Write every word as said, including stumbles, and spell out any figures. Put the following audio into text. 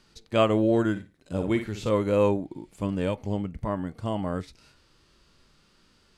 got awarded a week or so ago from the Oklahoma Department of Commerce